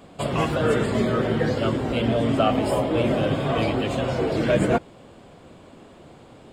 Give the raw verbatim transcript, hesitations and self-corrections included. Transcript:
You know, Daniel is obviously the big addition.